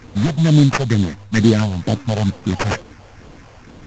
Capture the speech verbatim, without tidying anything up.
Jedna mince denně, mediálem partnerem je Čes.